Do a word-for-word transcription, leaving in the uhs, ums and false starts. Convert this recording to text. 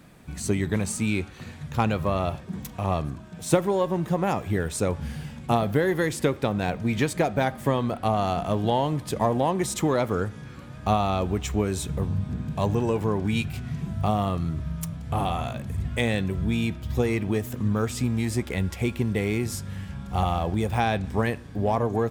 So you're going to see kind of uh, um, several of them come out here. So uh, very, very stoked on that. We just got back from uh, a long, t- our longest tour ever, uh, which was a, a little over a week. Um, uh, and we played with Mercy Music and Taken Days. Uh, we have had Brent Waterworth